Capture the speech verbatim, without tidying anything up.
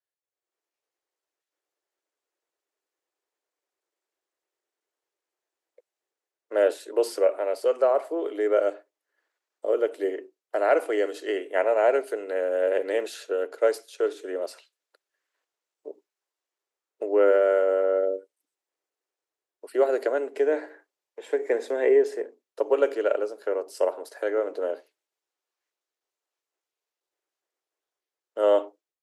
ماشي، بص بقى، انا السؤال ده عارفه ليه بقى. اقول لك ليه. انا عارف هي مش ايه، يعني انا عارف ان ان هي مش كرايست تشيرش دي مثلا. و... وفي واحده كمان كده، مش فاكر كان اسمها ايه بس. طب بقول لك ايه، لا لازم خيارات الصراحه، مستحيل اجيبها من دماغي. اه.